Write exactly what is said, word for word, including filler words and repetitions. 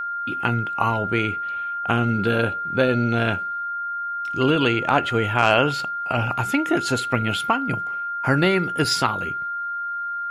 and Albie, and uh, then uh, Lily actually has, uh, I think it's a Springer Spaniel. Her name is Sally.